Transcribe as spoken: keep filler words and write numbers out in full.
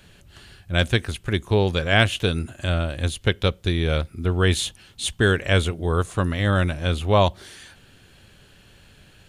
And I think it's pretty cool that Ashton uh, has picked up the uh, the race spirit, as it were, from Aaron as well.